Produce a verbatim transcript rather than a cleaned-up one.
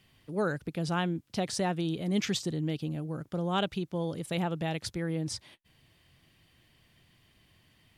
work because I'm tech savvy and interested in making it work. But a lot of people, if they have a bad experience,